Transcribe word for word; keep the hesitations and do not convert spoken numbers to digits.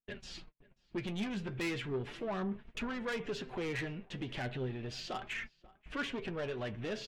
We can use the Bayes rule form to rewrite this equation to be calculated as such. First we can write it like this,